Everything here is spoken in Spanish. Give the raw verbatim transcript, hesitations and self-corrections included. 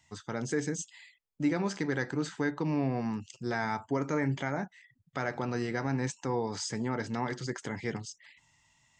los franceses, digamos que Veracruz fue como la puerta de entrada para cuando llegaban estos señores, ¿no? Estos extranjeros.